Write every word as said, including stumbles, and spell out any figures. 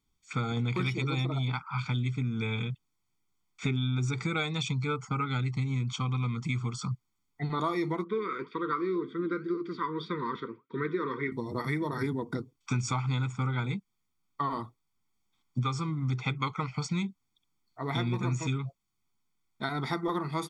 فانا كده خش يا كده باشا. يعني هخليه في ال- في الذاكره يعني، عشان كده اتفرج عليه تاني ان شاء الله لما تيجي فرصه. انا رايي برضو اتفرج عليه، والفيلم ده اديله تسعة ونص من عشرة. كوميديا رهيبه رهيبه رهيبه بجد. تنصحني انا اتفرج عليه؟ اه. انت اصلا بتحب اكرم حسني؟ انا بحب يعني اكرم حسني. تمثيله. يعني انا بحب اكرم حسني